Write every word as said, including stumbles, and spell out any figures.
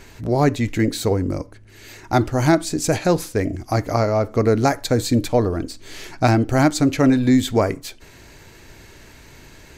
Why do you drink soy milk? And perhaps it's a health thing. I, I, I've got a lactose intolerance. Um, perhaps I'm trying to lose weight.